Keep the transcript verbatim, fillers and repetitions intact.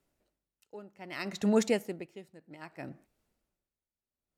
Und keine Angst, du musst jetzt den Begriff nicht merken.